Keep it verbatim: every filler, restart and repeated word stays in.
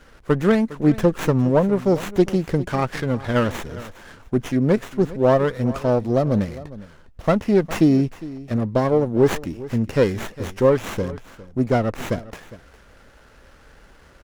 For drink, we took some wonderful sticky concoction of Harris's, which you mixed with water and called lemonade, plenty of tea, and a bottle of whiskey, in case, as George said, we got upset.